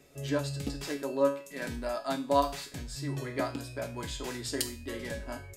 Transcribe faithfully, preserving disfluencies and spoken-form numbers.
just to take a look and uh, unbox and see what we got in this bad boy. So what do you say we dig in, huh?